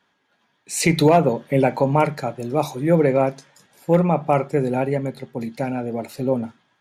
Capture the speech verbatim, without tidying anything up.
Situado en la comarca del Bajo Llobregat, forma parte del área metropolitana de Barcelona.